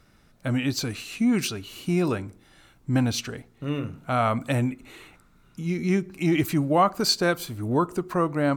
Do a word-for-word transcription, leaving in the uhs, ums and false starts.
I mean, it's a hugely healing ministry. Mm. Um, and you, you, you, if you walk the steps, if you work the program,